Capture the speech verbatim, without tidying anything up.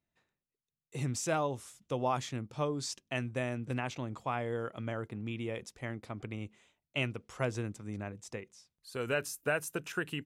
himself, the Washington Post, and then the National Enquirer, American media, its parent company, and the President of the United States. So that's that's the tricky